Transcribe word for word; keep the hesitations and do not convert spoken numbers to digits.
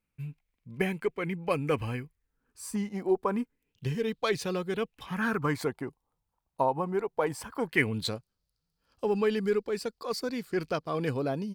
Bank पनि बन्द भयो, सिइओ पनि धेरै पैसा लगेर फरार भइसक्यो। अब मेरो पैसाको के हुन्छ? अब मैले मेरो पैसा कसरी फिर्ता पाउने होला नि?